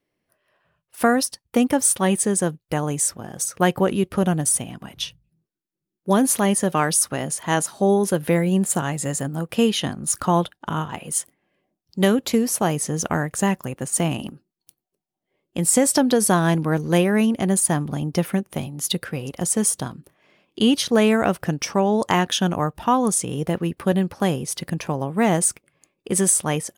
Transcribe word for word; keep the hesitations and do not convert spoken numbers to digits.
First, think of slices of deli Swiss, like what you'd put on a sandwich. One slice of our Swiss has holes of varying sizes and locations, called eyes. No two slices are exactly the same. In system design, we're layering and assembling different things to create a system. Each layer of control, action, or policy that we put in place to control a risk is a slice